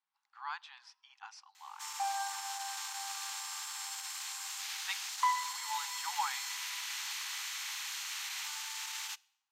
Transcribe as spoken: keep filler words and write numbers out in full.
Grudges eat us alive. I think we will enjoy